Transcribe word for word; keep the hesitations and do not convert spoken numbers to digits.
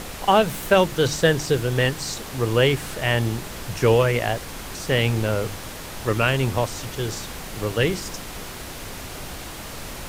I've felt the sense of immense relief and joy at seeing the remaining hostages released.